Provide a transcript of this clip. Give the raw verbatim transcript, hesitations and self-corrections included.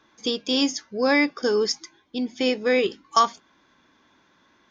cities were closed in favor of